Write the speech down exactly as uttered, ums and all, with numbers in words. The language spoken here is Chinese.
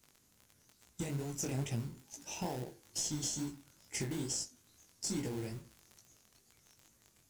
燕州自良臣，号西溪，直隶冀州人。